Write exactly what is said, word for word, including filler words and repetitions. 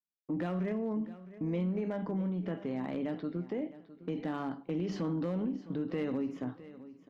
Gaur egun, mendi mankomunitatea eratu dute eta Elizondon dute egoitza.